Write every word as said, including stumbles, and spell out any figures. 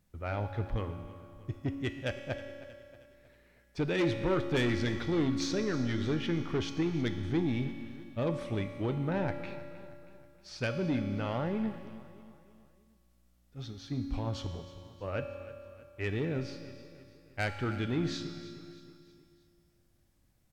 of Al Capone. Today's birthdays include singer-musician Christine McVie of Fleetwood Mac. seventy-nine? Doesn't seem possible, but it is. Actor Denise